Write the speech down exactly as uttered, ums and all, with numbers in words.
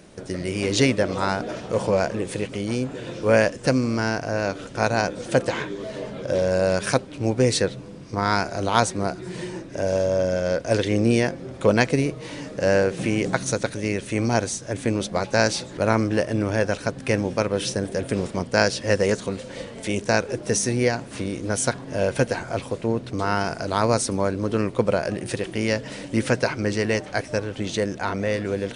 اللي هي جيدة مع أخوة الإفريقيين، وتم قرار فتح خط مباشر مع العاصمة الغينية كوناكري في أقصى تقدير في مارس ألفين وسبعة عشر، برغم أنه هذا الخط كان مبرمج في سنة ألفين وثمانية عشر. هذا يدخل في إطار التسريع في نسق فتح الخطوط مع العواصم والمدن الكبرى الإفريقية لفتح مجالات أكثر لرجال الأعمال ولل